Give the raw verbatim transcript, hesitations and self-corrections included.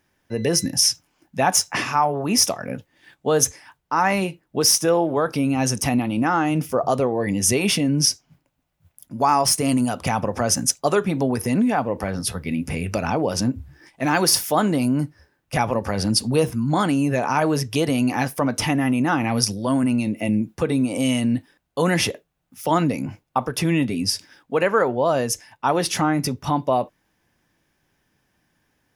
the business. That's how we started. Was I was still working as a ten ninety-nine for other organizations while standing up Capital Presence. Other people within Capital Presence were getting paid, but I wasn't. And I was funding Capital Presence with money that I was getting as from a ten ninety-nine. I was loaning and, and putting in ownership, funding, opportunities, whatever it was. I was trying to pump up